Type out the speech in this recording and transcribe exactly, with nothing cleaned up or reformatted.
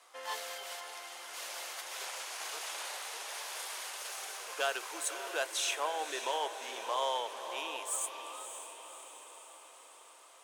در حضورت شام ما بیمار نیست.